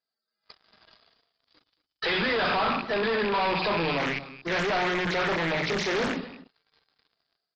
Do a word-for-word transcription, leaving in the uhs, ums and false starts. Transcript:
Tevbe yapan, emre bil marufta bulunan, nehy-i münker'de bulunan kimsenin